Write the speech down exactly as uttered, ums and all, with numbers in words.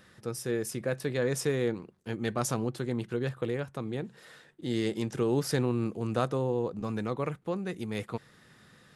Entonces sí cacho que a veces eh, me pasa mucho que mis propias colegas también y introducen un, un dato donde no corresponde y me desconecto